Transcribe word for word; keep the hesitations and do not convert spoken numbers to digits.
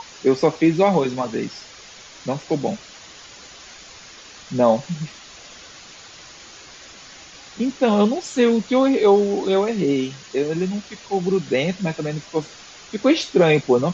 Eu só fiz o arroz uma vez. Não ficou bom. Não. Então, eu não sei o que eu, eu, eu errei. Eu- ele não ficou grudento, mas também não ficou. Ficou estranho, pô. Não